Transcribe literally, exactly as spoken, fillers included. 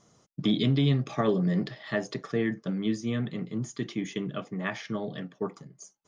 The Indian Parliament has declared the museum an institution of national importance.